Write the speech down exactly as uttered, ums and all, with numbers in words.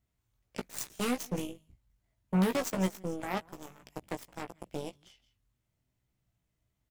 Excuse me, nudism is not allowed at this part of the beach.